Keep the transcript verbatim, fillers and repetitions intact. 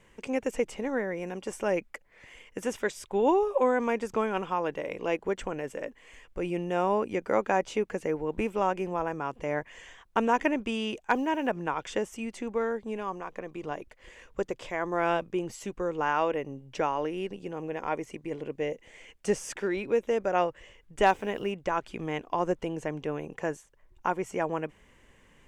looking at this itinerary and I'm just like, is this for school or am I just going on holiday? Like, which one is it? But you know, your girl got you because I will be vlogging while I'm out there. I'm not going to be, I'm not an obnoxious YouTuber. You know, I'm not going to be like with the camera being super loud and jolly. You know, I'm going to obviously be a little bit discreet with it, but I'll definitely document all the things I'm doing because obviously I want to